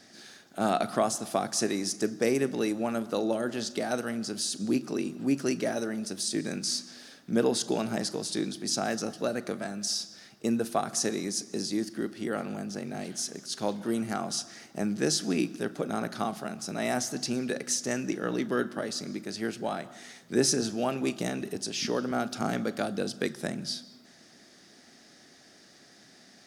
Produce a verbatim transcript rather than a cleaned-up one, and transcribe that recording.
uh, across the Fox cities, debatably one of the largest gatherings of weekly, weekly gatherings of students, middle school and high school students, besides athletic events in the Fox cities, is youth group here on Wednesday nights. It's called Greenhouse. And this week, they're putting on a conference. And I asked the team to extend the early bird pricing, because here's why. This is one weekend. It's a short amount of time, but God does big things.